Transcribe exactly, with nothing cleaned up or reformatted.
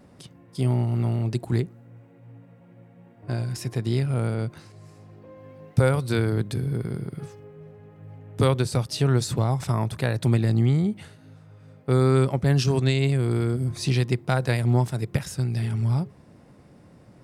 qui en ont découlé. Euh, c'est-à-dire euh, peur de, de, peur de sortir le soir, enfin en tout cas à la tombée de la nuit, euh, en pleine journée, euh, si j'ai des pas derrière moi, enfin des personnes derrière moi.